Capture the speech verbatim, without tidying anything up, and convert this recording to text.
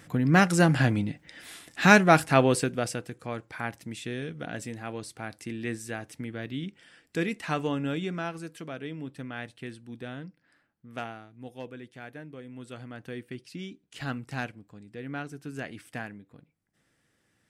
کنی. مغزم همینه. هر وقت حواست وسط کار پرت میشه و از این حواس پرتی لذت میبری، داری توانایی مغزت رو برای متمرکز بودن و مقابله کردن با این مزاحمت‌های فکری کمتر میکنی، داری مغزت رو ضعیفتر میکنی.